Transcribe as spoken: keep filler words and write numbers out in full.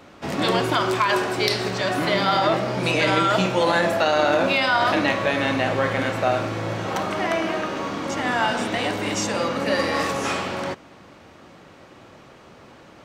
Doing something positive with yourself. Meeting new people and stuff. Yeah. Connecting and networking and stuff. Okay. Child, stay official because